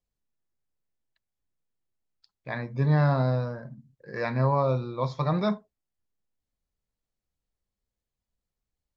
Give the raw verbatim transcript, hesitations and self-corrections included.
يعني الدنيا، يعني هو الوصفة جامدة.